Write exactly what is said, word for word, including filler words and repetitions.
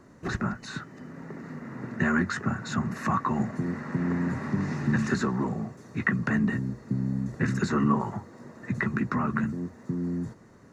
Experts. They're experts on fuck all. If there's a rule, you can bend it. If there's a law, it can be broken.